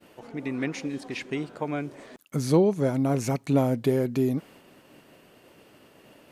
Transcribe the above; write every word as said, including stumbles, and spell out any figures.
Auch mit den Menschen ins Gespräch kommen. So Werner Sattler, der den